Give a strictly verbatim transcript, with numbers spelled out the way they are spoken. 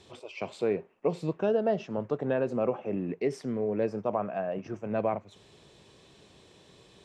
الرخصة الشخصية، رخصة القيادة ماشي منطقي إن أنا لازم أروح القسم ولازم طبعًا آآ يشوف إن أنا باعرف أسوق.